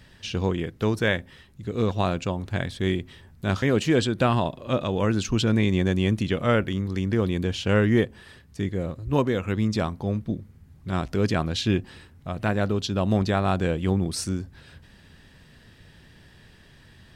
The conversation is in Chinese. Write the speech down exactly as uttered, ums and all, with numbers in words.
时候也都在一个恶化的状态。所以那很有趣的是，刚好呃我儿子出生那一年的年底，就二零零六年的十二月，这个诺贝尔和平奖公布，那得奖的是呃大家都知道孟加拉的尤努斯。